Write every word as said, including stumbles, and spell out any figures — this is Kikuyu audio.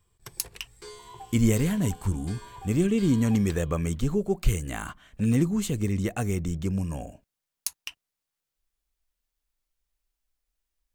Iria rĩa Naikuru nĩrĩo rĩrĩ nyoni mĩthemba mĩingĩ gũkũ Kenya na nĩrĩgucagĩrĩria agendi aingĩ mũno.